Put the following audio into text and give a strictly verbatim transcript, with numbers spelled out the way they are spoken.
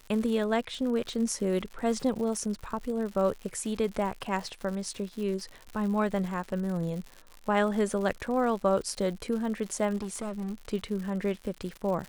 In the election which ensued, President Wilson's popular vote exceeded that cast for Mister Hughes by more than half a million, while his electoral vote stood two hundred seventy-seven to two hundred fifty-four.